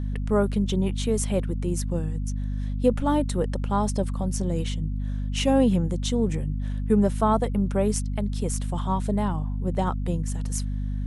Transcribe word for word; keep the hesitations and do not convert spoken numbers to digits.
broken Geniccio's head with these words. He applied to it the plaster of consolation, showing him the children, whom the father embraced and kissed for half an hour without being satisfied.